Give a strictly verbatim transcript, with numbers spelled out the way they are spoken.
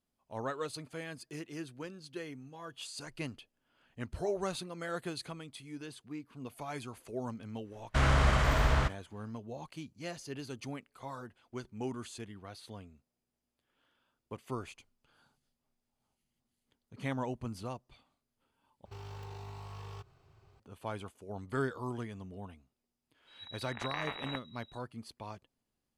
All right, wrestling fans, it is Wednesday, March second, and Pro Wrestling America is coming to you this week from the Pfizer Forum in Milwaukee. And as we're in Milwaukee, yes, it is a joint card with Motor City Wrestling. But first, the camera opens up the Pfizer Forum very early in the morning. As I drive into my parking spot